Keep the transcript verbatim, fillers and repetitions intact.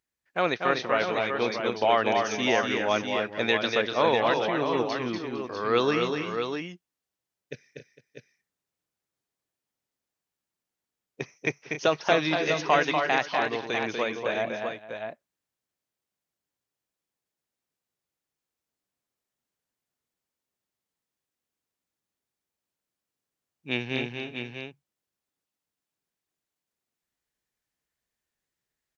And when they first arrive, they like, go to the bar and they see everyone, and they're just like, "Oh, aren't you a little too early?" Early? Sometimes it's hard to catch little things like that. Mm-hmm. Mm-hmm.